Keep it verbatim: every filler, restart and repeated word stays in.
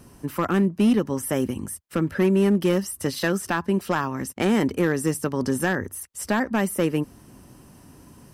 for unbeatable savings. From premium gifts to show-stopping flowers and irresistible desserts, start by saving